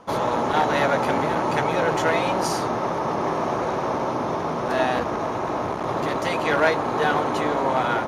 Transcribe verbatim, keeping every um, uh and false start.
So now they have a commuter, commuter trains that can take you right down to uh,